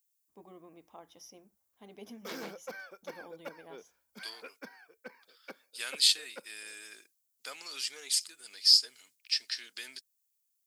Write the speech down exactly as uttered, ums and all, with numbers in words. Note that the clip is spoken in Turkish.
bu grubun bir parçasıyım. Hani benim de gibi oluyor biraz. Doğru. Yani şey, e, ben bunu özgüven eksikliği demek istemiyorum. Çünkü benim bir